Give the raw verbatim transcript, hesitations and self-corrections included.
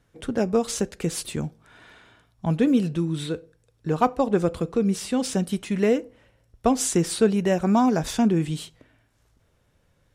Tout d'abord, cette question. En deux mille douze, le rapport de votre commission s'intitulait « Penser solidairement la fin de vie ».